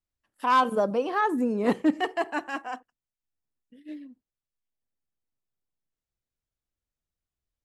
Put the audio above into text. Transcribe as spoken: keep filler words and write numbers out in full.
Rasa, bem rasinha.